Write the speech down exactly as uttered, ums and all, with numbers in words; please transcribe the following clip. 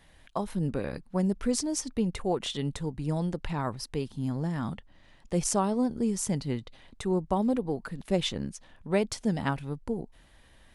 Offenburg, when the prisoners had been tortured until beyond the power of speaking aloud, they silently assented to abominable confessions read to them out of a book.